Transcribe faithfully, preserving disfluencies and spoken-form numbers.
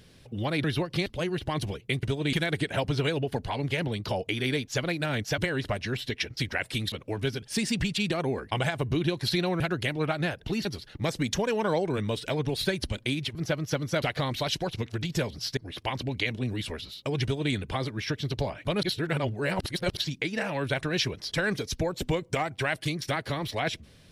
one eight Resort can't play responsibly. In Ability, Connecticut, help is available for problem gambling. Call eight eight eight, seven eight nine, seven varies by jurisdiction. See DraftKings or visit c c p g dot org. On behalf of Boot Hill Casino and one hundred gambler dot net, please census. Must be twenty-one or older in most eligible states, but age seven seven seven dot com slash sportsbook for details and state responsible gambling resources. Eligibility and deposit restrictions apply. Bonus is third on a see eight hours after issuance. Terms at sportsbook dot draftkings dot com slash